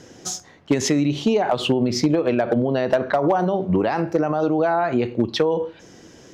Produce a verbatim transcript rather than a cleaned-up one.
quien se dirigía a su domicilio en la comuna de Talcahuano durante la madrugada y escuchó